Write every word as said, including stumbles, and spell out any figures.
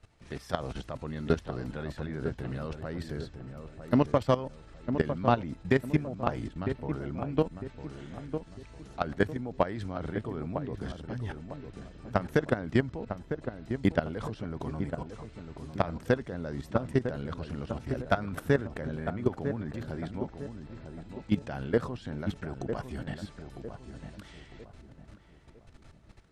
pesado se está poniendo esto de entrar y salir de determinados países. Hemos pasado del Mali, décimo país más pobre del mundo, al décimo país más rico del mundo, que es España. Tan cerca en el tiempo y tan lejos en lo económico. Tan cerca en la distancia y tan lejos en lo social. Tan cerca en el enemigo común, el yihadismo, y tan lejos en las preocupaciones.